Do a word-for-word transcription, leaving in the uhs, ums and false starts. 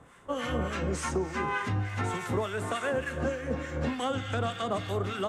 Sufro al saberte maltratada por la